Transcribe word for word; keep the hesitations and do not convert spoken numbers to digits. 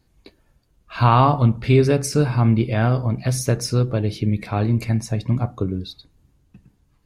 H- und P-Sätze haben die R- und S-Sätze bei der Chemikalienkennzeichnung abgelöst.